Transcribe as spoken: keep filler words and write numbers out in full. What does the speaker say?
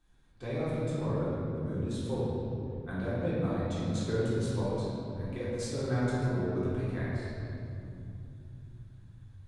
Day after tomorrow, the moon is full, and at midnight you must go to the spot and get the stone out of the wall with a pickaxe.